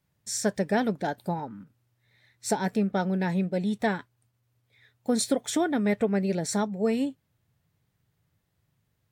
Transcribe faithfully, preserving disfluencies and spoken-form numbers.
sa tagalog dot com. Sa ating pangunahing balita, konstruksyon ng Metro Manila Subway